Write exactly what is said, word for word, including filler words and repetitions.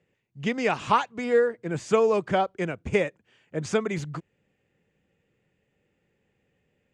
Give me a hot beer in a Solo cup in a pit, and somebody's